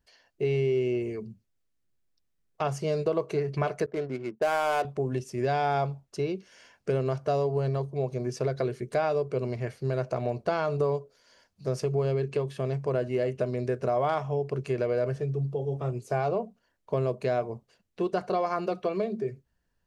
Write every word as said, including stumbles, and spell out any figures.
eh, haciendo lo que es marketing digital, publicidad, ¿sí? Pero no ha estado bueno, como quien dice, la calificado, pero mi jefe me la está montando. Entonces voy a ver qué opciones por allí hay también de trabajo, porque la verdad me siento un poco cansado con lo que hago. ¿Tú estás trabajando actualmente?